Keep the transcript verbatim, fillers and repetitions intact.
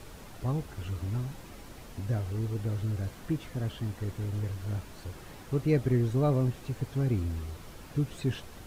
Палка, журнал. Да, вы его должны распечь хорошенько, этого мерзавца. Вот я привезла вам стихотворение. Тут все